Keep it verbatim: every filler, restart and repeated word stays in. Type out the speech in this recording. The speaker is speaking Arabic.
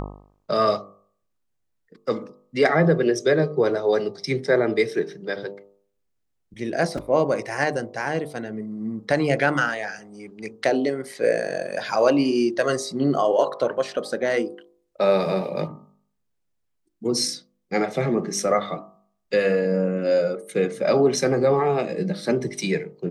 اه. طب دي عادة بالنسبة لك ولا هو النيكوتين فعلا بيفرق في دماغك؟ للأسف اه بقت عادة. انت عارف انا من تانية جامعة، يعني بنتكلم في حوالي ثماني سنين او اكتر بشرب سجاير. اه اه اه. بص انا فاهمك الصراحة. آه في في اول سنة جامعة دخنت كتير.